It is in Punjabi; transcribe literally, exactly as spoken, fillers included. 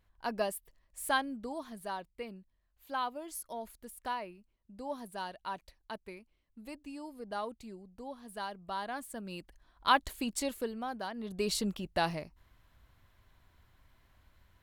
ਅਗਸਤ ਸੰਨ ਦੋ ਹਜ਼ਾਰ ਤਿੰਨ, ਫਲਾਵਰਜ਼ ਆਫ਼ ਦ ਸਕਾਈ ਦੋ ਹਜ਼ਾਰ ਅੱਠ ਅਤੇ ਵਿਦ ਯੂ ਵਿਦਆਊਟ ਯੂ ਦੋ ਹਜ਼ਾਰ ਬਾਰਾਂ ਸਮੇਤ ਅੱਠ ਫੀਚਰ ਫਿਲਮਾਂ ਦਾ ਨਿਰਦੇਸ਼ਨ ਕੀਤਾ ਹੈ।